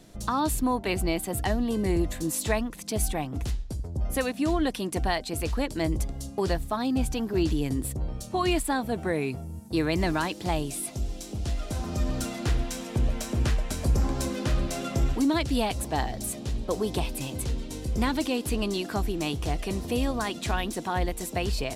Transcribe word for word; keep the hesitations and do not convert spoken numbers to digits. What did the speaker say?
Our small business has only moved from strength to strength. So if you're looking to purchase equipment or the finest ingredients, pour yourself a brew. You're in the right place. We might be experts, but we get it. Navigating a new coffee maker can feel like trying to pilot a spaceship.